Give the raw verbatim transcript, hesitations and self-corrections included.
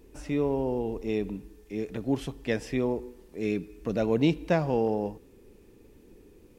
Han sido eh, eh, recursos que han sido eh, protagonistas o